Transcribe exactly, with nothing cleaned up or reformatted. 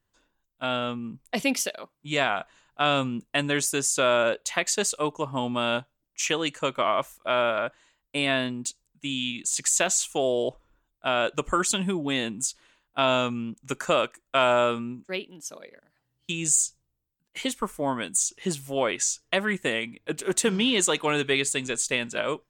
Um, I think so. Yeah. Um, and there's this uh, Texas, Oklahoma chili cook-off, uh, and the successful, uh, the person who wins, um, the cook, um, Drayton Sawyer. He's his performance, his voice, everything to me is like one of the biggest things that stands out.